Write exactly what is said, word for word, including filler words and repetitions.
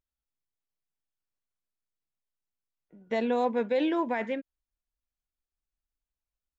ده اللي هو بابيلو وبعدين.